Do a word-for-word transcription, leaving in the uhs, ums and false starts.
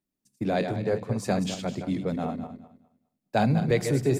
die Leitung der Konzernstrategie übernahm. Dann wechselte